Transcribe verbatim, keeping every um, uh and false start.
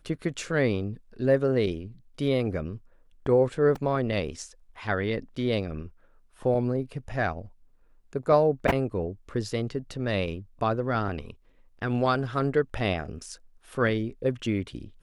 To Katrine Leveille D'Enghien, daughter of my niece, Harriet D'Enghien, formerly Capel, the gold bangle presented to me by the Rani, and one hundred pounds, free of duty.